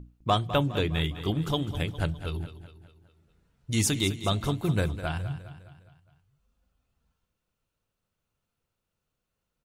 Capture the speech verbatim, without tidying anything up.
bạn trong đời này cũng không thể thành tựu. Vì sao vậy? Bạn không có nền tảng.